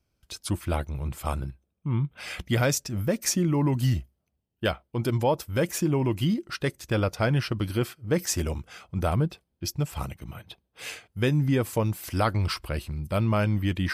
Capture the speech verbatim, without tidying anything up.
zu Flaggen und Fahnen. Hm. Die heißt Vexillologie. Ja, und im Wort Vexillologie steckt der lateinische Begriff Vexillum und damit ist eine Fahne gemeint. Wenn wir von Flaggen sprechen, dann meinen wir die